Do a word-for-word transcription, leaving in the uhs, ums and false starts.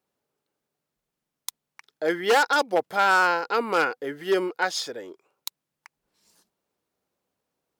Awia abɔ pa ara ama ewiem ahyerɛn.